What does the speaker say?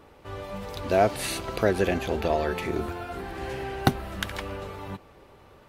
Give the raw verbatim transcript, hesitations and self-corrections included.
That's a presidential dollar tube.